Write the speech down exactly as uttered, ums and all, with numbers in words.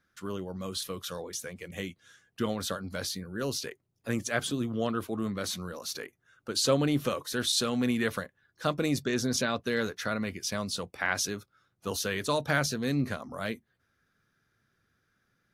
really where most folks are always thinking, hey, do I want to start investing in real estate? I think it's absolutely wonderful to invest in real estate. But so many folks, there's so many different companies, business out there that try to make it sound so passive. They'll say it's all passive income, right?